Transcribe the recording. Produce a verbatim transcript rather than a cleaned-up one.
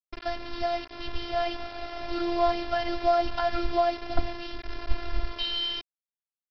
வருவாய் வருவாய் வருவாய் அருள்வாய்